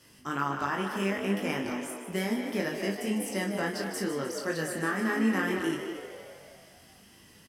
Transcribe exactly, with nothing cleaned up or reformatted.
on all body care and candles. Then get a fifteen stem bunch of tulips for just nine ninety-nine each.